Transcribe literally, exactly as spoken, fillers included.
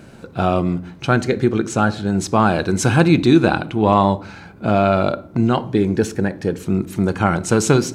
um, trying to get people excited and inspired. And so how do you do that while uh, not being disconnected from, from the current? So, so